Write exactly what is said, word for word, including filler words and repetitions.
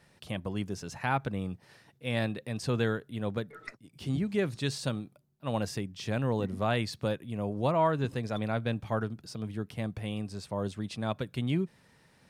can't believe this is happening. And and so there, you know, but can you give just some, I don't want to say general advice, but, you know, what are the things, I mean, I've been part of some of your campaigns as far as reaching out, but can you